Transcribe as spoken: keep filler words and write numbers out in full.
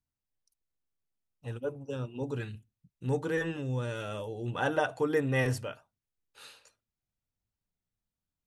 الواد ده مجرم، مجرم و... ومقلق كل الناس بقى.